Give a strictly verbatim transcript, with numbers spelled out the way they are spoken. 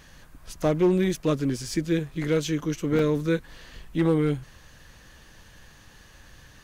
стабилни, исплатени се сите играчи кои што беа овде. Имаме